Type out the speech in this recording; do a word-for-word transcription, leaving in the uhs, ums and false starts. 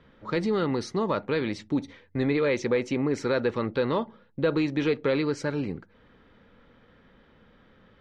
Уходя мы снова отправились в путь, намереваясь обойти мыс Ра-де-Фонтено, дабы избежать пролива Сарлинг.